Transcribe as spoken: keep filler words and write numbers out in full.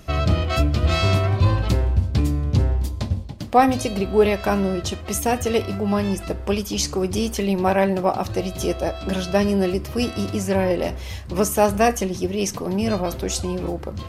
Памяти Григория Кановича, писателя и гуманиста, политического деятеля и морального авторитета, гражданина Литвы и Израиля, воссоздателя еврейского мира Восточной Европы.